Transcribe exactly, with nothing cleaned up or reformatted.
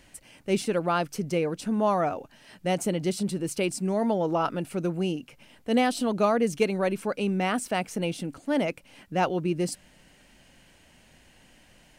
They should arrive today or tomorrow. That's in addition to the state's normal allotment for the week. The National Guard is getting ready for a mass vaccination clinic that will be this